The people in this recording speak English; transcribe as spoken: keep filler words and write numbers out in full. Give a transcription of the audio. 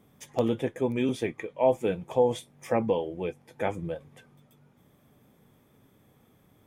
Political music often caused trouble with the government.